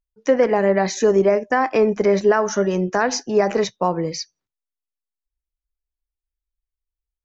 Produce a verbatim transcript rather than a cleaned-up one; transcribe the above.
Producte de la relació directa entre eslaus orientals i altres pobles.